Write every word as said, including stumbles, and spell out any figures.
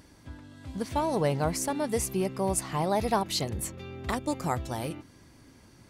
The following are some of this vehicle's highlighted options: Apple CarPlay,